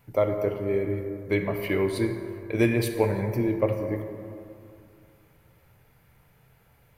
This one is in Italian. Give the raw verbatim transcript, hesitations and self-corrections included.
tali terrieri, dei mafiosi e degli esponenti dei partiti